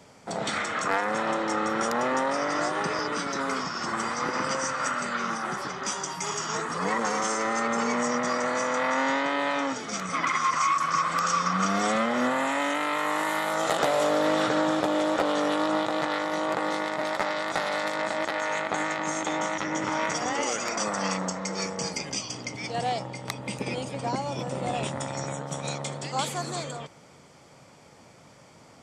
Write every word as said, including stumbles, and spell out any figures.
Gerai, ne iki galo, bet gerai. Vos ar neinu?